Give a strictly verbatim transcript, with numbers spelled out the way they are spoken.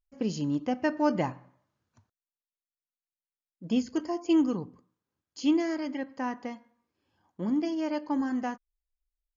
sprijinite pe podea. Discutați în grup. Cine are dreptate? Unde e recomandat